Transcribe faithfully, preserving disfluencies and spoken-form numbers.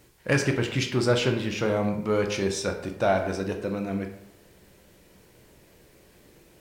Ehhez képest kis túlzással nincs is olyan bölcsészeti tárgy az egyetemen, amit